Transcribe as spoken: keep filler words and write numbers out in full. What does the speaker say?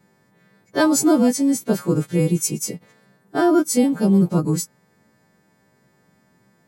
Там основательность подхода в приоритете. А вот тем, кому на погост